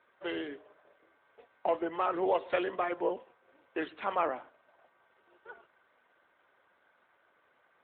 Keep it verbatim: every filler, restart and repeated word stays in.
the, of the man who was selling Bible is Tamara.